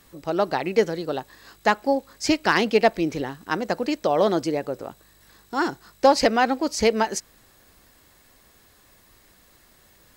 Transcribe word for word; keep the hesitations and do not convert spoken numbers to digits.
भल गाड़ीटे धरी गला ताकू सी कहीं एटा पिंधिला आमे ताकू टी तल नजरिया करदवा हाँ तो से